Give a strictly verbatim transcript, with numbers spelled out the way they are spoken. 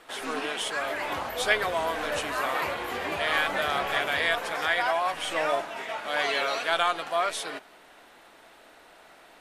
For this uh, sing-along that she's on, and uh, and I had tonight off, so I uh, got on the bus and